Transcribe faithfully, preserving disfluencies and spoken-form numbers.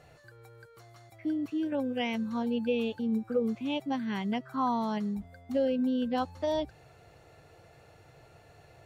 ขึ้นที่โรงแรมฮอลิเดย์อินกรุงเทพมหานครโดยมีด็อกเตอร์